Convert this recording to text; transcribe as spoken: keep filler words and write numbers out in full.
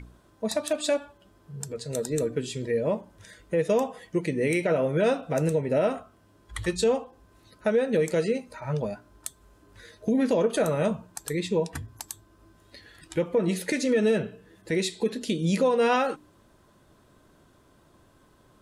어, 샵샵샵 마찬가지 넓혀주시면 돼요. 그래서 이렇게 네 개가 나오면 맞는 겁니다. 됐죠? 하면 여기까지 다 한 거야. 고급에서 어렵지 않아요. 되게 쉬워. 몇 번 익숙해지면은 되게 쉽고, 특히 이거나